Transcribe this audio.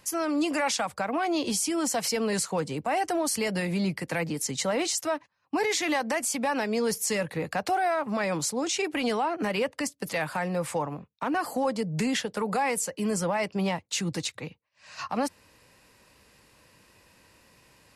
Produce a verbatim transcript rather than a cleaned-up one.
ни гроша в кармане и силы совсем на исходе, и поэтому, следуя великой традиции человечества, мы решили отдать себя на милость церкви, которая, в моем случае, приняла на редкость патриархальную форму. Она ходит, дышит, ругается и называет меня чуточкой. А в